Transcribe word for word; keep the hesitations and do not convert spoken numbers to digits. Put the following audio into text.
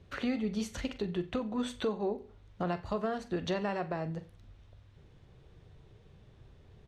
chef-lieu du district de Toguz Toro dans la province de Jalalabad.